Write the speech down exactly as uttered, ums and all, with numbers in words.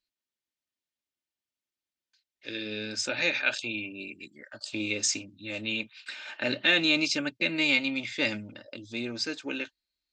آآ صحيح أخي أخي ياسين، يعني الآن يعني تمكنا يعني من فهم الفيروسات والاق